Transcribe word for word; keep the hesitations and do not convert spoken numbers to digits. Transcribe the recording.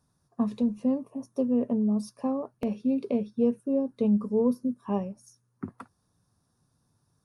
Auf dem Filmfestival in Moskau erhielt er hierfür den Großen Preis.